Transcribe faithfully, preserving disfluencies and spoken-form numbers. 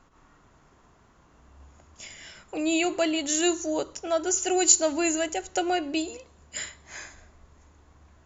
у нее болит живот надо срочно вызвать автомобиль